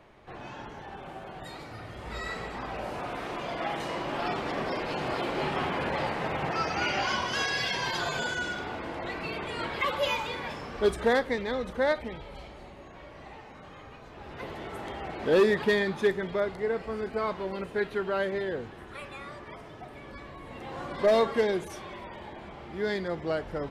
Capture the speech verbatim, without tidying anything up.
It's cracking, now it's cracking. There you can, chicken butt. Get up on the top. I want a picture right here. Focus. You ain't no black coke.